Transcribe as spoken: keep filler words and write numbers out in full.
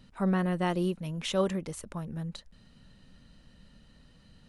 Her manner that evening showed her disappointment.